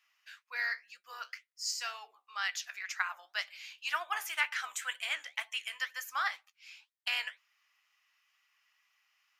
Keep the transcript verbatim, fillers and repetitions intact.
where you book so much of your travel, but you don't want to see that come to an end at the end of this month. And